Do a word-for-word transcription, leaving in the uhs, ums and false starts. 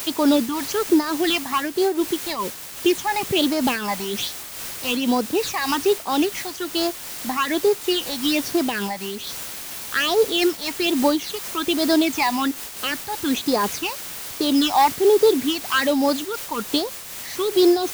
কোনো দুর্যোগ না হলে ভারতীয় রুপিকেও পিছনে ফেলবে বাংলাদেশ। এরই মধ্যে সামাজিক অনেক সূচকে ভারতের চেয়ে এগিয়েছে বাংলাদেশ। আই এম এফ এর বৈশ্বিক প্রতিবেদনে যেমন আত্মতুষ্টি আছে, তেমনি অর্থনীতির ভিত আরও মজবুত করতে সুবিন্যস্ত